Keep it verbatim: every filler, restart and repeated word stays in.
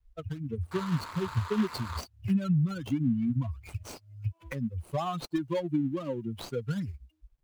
developing the firm's capabilities in emerging new markets. In the fast-evolving world of surveying,